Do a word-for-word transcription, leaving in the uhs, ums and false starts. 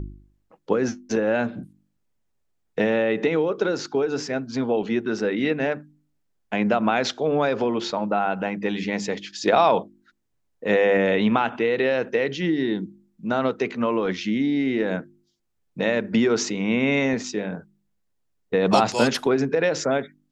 Pois é. é. E tem outras coisas sendo desenvolvidas aí, né? Ainda mais com a evolução da, da inteligência artificial, é, em matéria até de nanotecnologia, né? Biociência, é, bastante coisa interessante.